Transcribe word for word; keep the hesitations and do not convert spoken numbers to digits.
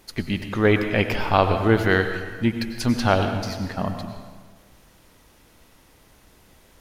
Das Gebiet Great Egg Harbor River liegt zum Teil in diesem County.